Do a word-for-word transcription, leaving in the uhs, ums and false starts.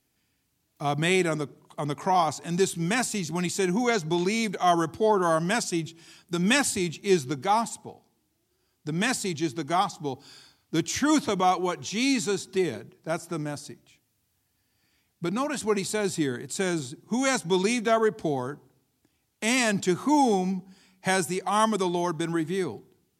uh, made on the on the cross. And this message, when he said, who has believed our report or our message? The message is the gospel. The message is the gospel. The truth about what Jesus did, that's the message. But notice what he says here. It says, who has believed our report, and to whom has the arm of the Lord been revealed?